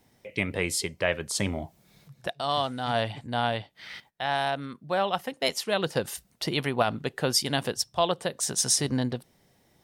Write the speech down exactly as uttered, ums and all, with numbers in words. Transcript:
M P said David Seymour. Oh, no, no. Um, well, I think that's relative to everyone because, you know, if it's politics, it's a certain individual.